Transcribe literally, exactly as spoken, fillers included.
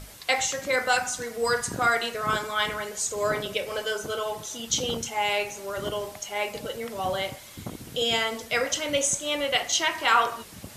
extra care bucks rewards card either online or in the store, and you get one of those little keychain tags or a little tag to put in your wallet. And every time they scan it at checkout,